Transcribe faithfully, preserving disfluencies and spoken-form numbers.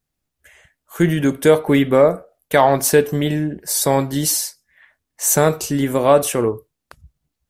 Rue du Docteur Coïba, quarante-sept mille cent dix Sainte-Livrade-sur-Lot